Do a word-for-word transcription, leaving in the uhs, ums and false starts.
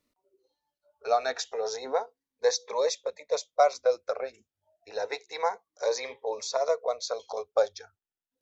L'ona explosiva destrueix petites parts del terreny i la víctima és impulsada quan se'l colpeja.